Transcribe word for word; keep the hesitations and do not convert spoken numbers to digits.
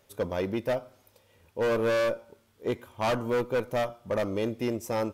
उसका भाई भी था और एक हार्ड वर्कर था, बड़ा मेहनती इंसान